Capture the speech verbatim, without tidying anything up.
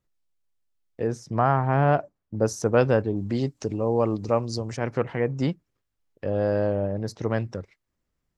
اسمعها، بس بدل البيت اللي هو الدرامز ومش عارف ايه والحاجات دي، آه انسترومنتال.